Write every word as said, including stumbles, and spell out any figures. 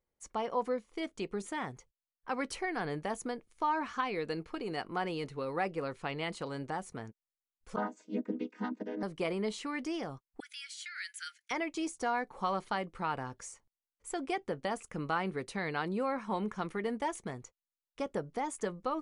by over fifty percent, a return on investment far higher than putting that money into a regular financial investment. Plus, you can be confident of getting a sure deal with the assurance of Energy Star qualified products. So get the best combined return on your home comfort investment. Get the best of both